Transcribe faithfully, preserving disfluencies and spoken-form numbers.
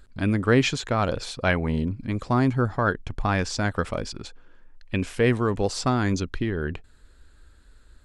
And the gracious goddess, I ween, inclined her heart to pious sacrifices, and favorable signs appeared.